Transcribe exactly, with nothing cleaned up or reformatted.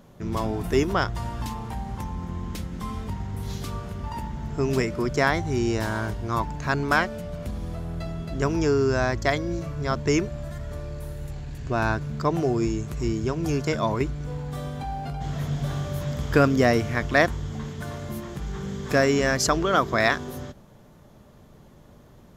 Màu tím ạ. À. Hương vị của trái thì ngọt thanh mát, giống như trái nho tím, và có mùi thì giống như trái ổi. Cơm dày, hạt lép, cây sống rất là khỏe.